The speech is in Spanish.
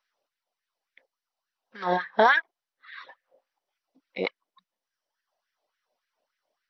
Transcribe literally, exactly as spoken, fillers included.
Ajá. Eh,